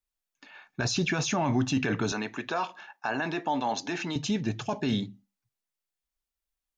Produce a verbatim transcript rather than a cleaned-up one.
La situation aboutit quelques années plus tard à l'indépendance définitive des trois pays.